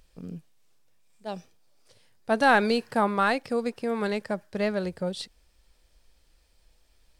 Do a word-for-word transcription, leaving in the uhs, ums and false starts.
Da. Pa da, mi kao majke uvijek imamo neka prevelika očekivanja